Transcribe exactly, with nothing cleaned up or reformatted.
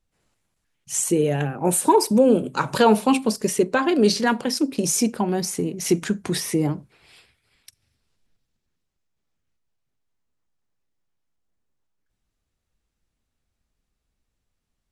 C'est euh, en France, bon, après en France, je pense que c'est pareil, mais j'ai l'impression qu'ici, quand même, c'est c'est plus poussé, hein.